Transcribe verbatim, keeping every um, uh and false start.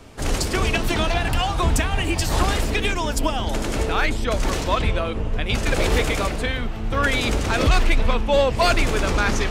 Doing nothing automatic. All go down, and he destroys Skadoodle as well. Nice shot from Body though, and he's going to be picking up two, three, and looking for four. Body with a massive